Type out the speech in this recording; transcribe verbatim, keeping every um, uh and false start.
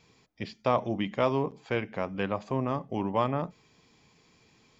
Está ubicado cerca de la zona urbana